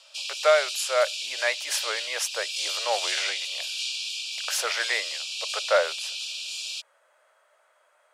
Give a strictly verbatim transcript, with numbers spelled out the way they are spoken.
пытаются и найти свое место и в новой жизни. К сожалению, попытаются.